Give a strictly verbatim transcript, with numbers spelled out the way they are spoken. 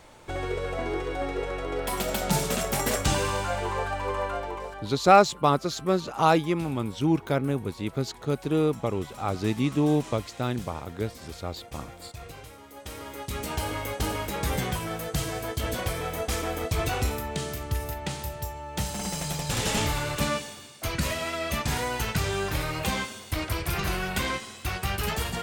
زٕ ساس پانژس منٛز آیہِ یِم منظوٗر کرنہٕ وظیفس خٲطرٕ بروز آزٲدی دۄہ پٲکستان بہہ اگست زٕ ساس پانژھ۔